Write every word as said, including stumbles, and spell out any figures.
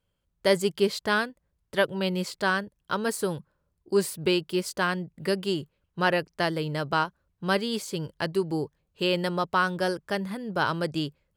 Tajikistan, Turkmenistan ꯑꯃꯁꯨꯡ ꯎꯖꯕꯦꯀꯤꯁꯇꯥꯟꯒꯒꯤ ꯃꯔꯛꯇ ꯂꯩꯅꯕ ꯃꯔꯤꯁꯤꯡ ꯑꯗꯨꯕꯨ ꯍꯦꯟꯅ ꯃꯄꯥꯡꯒꯜ ꯀꯟꯍꯟꯕ ꯑꯃꯗꯤ